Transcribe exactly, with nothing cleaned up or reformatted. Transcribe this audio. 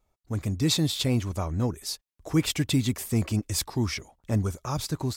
When conditions change without notice, quick strategic thinking is crucial. And with obstacles